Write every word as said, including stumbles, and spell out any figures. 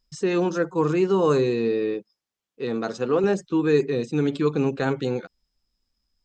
Hice un recorrido eh, en Barcelona, estuve, eh, si no me equivoco, en un camping